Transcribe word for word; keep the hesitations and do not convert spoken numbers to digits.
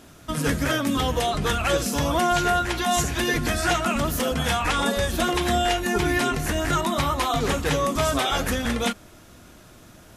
ذكر مضى بالعز والامجاد في كل عصر يا عايش الغالي ويحسن الله مكتوب